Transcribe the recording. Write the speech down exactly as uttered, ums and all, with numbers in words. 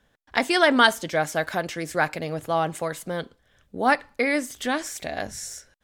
I feel I must address our country's reckoning with law enforcement. What is justice?